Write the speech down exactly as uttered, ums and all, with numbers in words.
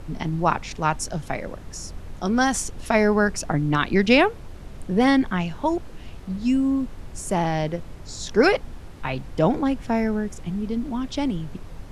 and watch lots of fireworks. Unless fireworks are not your jam, then I hope you said, screw it, I don't like fireworks, and you didn't watch any.